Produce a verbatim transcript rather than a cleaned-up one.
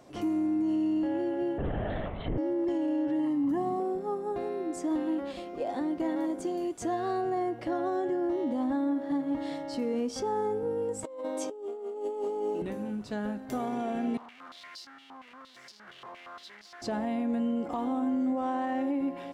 คืนนี้ฉันมีเรื่องร้อนใจอยากอธิษฐานและขอดวงดาวให้ช่วยฉันสักทีเนื่องจากตอนนี้ใจมันอ่อนไหว